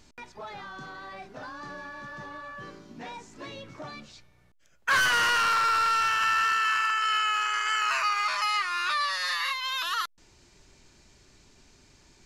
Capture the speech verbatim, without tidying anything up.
That's why I love Nestle Crunch.